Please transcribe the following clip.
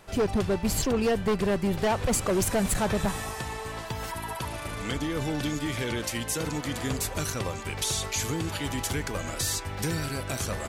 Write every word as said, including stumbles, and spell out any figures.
ურთიერთობები სრულიად დეგრადირდა პესკოვის განცხადება. მედია ჰოლდინგი ჰერეთი წარმოგიდგენთ ახალ ამბებს, ჩვენ ვყიდით რეკლამას და არა ახალ